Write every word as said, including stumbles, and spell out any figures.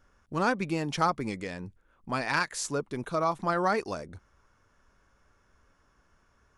When I began chopping again, my axe slipped and cut off my right leg.